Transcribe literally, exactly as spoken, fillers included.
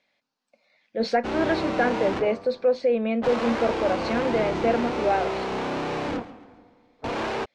Los actos resultantes de estos procedimientos de incorporación deben ser motivados.